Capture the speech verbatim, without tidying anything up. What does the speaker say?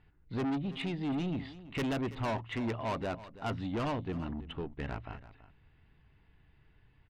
زندگی چیزی نیست که لب طاقچه عادت از یاد من و تو برود.